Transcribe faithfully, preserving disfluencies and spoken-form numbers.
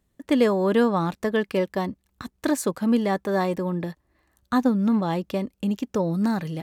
ത്തിലെ ഓരോ വാർത്തകൾ കേൾക്കാൻ അത്ര സുഖമില്ലാത്തതായതുകൊണ്ട് അതൊന്നും വായിക്കാൻ എനിക്ക് തോന്നാറില്ല.